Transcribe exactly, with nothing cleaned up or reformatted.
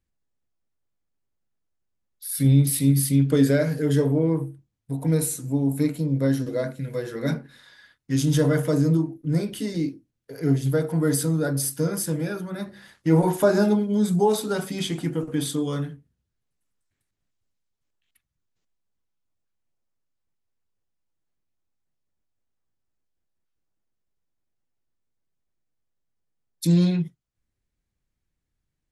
Sim, sim, sim. Pois é, eu já vou, vou começar, vou ver quem vai jogar, quem não vai jogar. E a gente já vai fazendo, nem que a gente vai conversando à distância mesmo, né? E eu vou fazendo um esboço da ficha aqui para a pessoa, né? Sim,